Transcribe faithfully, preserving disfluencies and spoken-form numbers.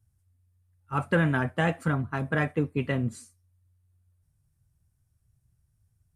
After an attack from hyperactive kittens.